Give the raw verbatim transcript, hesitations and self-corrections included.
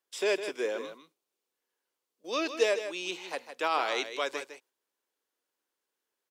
said to them, "Would that we had died by the